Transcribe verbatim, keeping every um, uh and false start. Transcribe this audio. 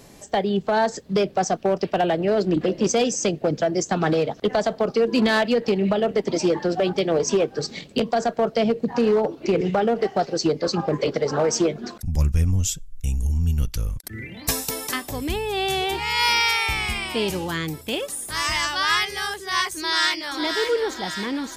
Las tarifas del pasaporte para el año dos mil veintiséis se encuentran de esta manera. El pasaporte ordinario tiene un valor de trescientos veinte mil novecientos y el pasaporte ejecutivo tiene un valor de cuatrocientos cincuenta y tres mil novecientos. Volvemos en un minuto. A comer. Pero antes, a lavarnos las manos. Lavémonos las manos